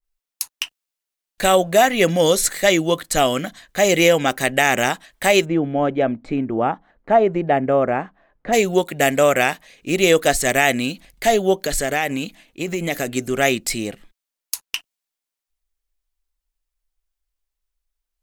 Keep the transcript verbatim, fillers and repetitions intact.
Kaw gari mos ka iwuok town, ka irieyo Makadara, ka idhi Umoja Mtindwa, ka idhi Dandora, ka iwuok Dandora, irieyo Kasarani, ka iwuok Kasarani, idhi nyaka Githurai Tir.